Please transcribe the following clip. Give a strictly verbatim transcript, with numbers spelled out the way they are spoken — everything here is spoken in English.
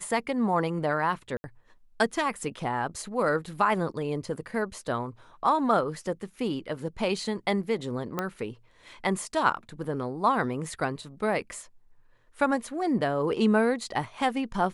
second morning thereafter, a taxicab swerved violently into the curbstone almost at the feet of the patient and vigilant Murphy, and stopped with an alarming scrunch of brakes. From its window emerged a heavy puff